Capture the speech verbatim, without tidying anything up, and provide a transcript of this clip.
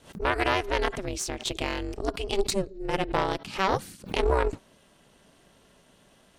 Margaret, I've been at the research again, looking into metabolic health and more